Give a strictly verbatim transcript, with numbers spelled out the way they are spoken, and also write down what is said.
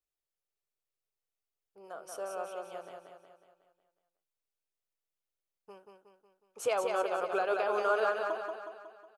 No, solo los riñones. Sí, a un órgano, claro que a un órgano.